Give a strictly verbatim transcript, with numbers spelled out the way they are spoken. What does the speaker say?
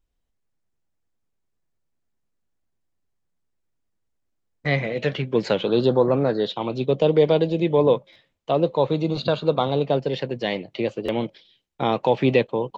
হ্যাঁ হ্যাঁ, এটা ঠিক বলছো। আসলে এই যে বললাম না যে সামাজিকতার ব্যাপারে যদি বলো, তাহলে কফি জিনিসটা আসলে বাঙালি কালচারের সাথে যায় না। ঠিক আছে, যেমন আহ কফি দেখো,